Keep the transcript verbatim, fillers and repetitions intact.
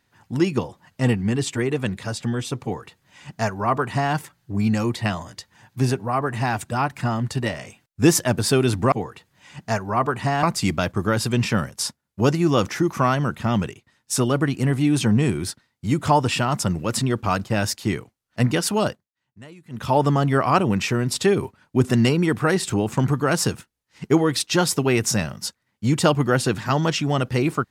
legal, and administrative and customer support. At Robert Half, we know talent. Visit robert half dot com today. This episode is brought at Robert Half brought to you by Progressive Insurance. Whether you love true crime or comedy, celebrity interviews or news, you call the shots on what's in your podcast queue. And guess what? Now you can call them on your auto insurance too with the Name Your Price tool from Progressive. It works just the way it sounds. You tell Progressive how much you want to pay for,